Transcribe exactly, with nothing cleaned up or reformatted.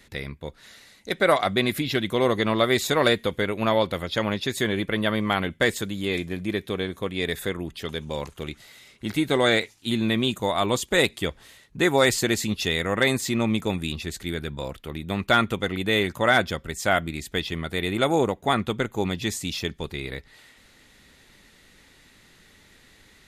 tempo. E però, a beneficio di coloro che non l'avessero letto, per una volta facciamo un'eccezione, riprendiamo in mano il pezzo di ieri del direttore del Corriere Ferruccio De Bortoli. Il titolo è Il nemico allo specchio. Devo essere sincero, Renzi non mi convince, scrive De Bortoli, non tanto per l'idea e il coraggio, apprezzabili specie in materia di lavoro, quanto per come gestisce il potere.